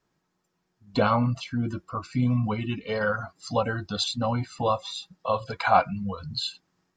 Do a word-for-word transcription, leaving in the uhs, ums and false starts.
Down through the perfume-weighted air fluttered the snowy fluffs of the cottonwoods.